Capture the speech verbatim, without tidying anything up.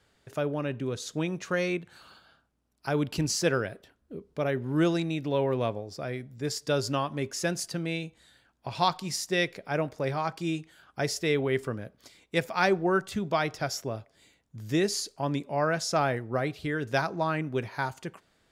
If I want to do a swing trade, I would consider it, but I really need lower levels. I this does not make sense to me. A hockey stick, I don't play hockey. I stay away from it. If I were to buy Tesla, this on the R S I right here, that line would have to